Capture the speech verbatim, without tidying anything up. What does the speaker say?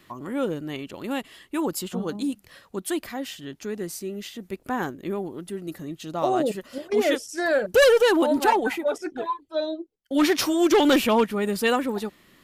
狂热的那一种，因为因为我其实我一、嗯、我最开始追的星是 Big Bang， 因为我就是你肯定知道了，哦、就是我是，是对对对，我、oh、你知道我是我是高中，我是初中的时候追的，所以当时我就